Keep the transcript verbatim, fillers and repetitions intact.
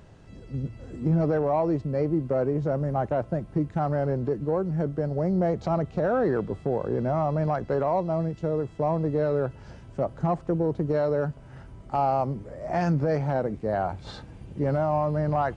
you know, there were all these Navy buddies. I mean, like I think Pete Conrad and Dick Gordon had been wingmates on a carrier before, you know. I mean, like they'd all known each other, flown together, felt comfortable together, um, and they had a gas, you know. I mean, like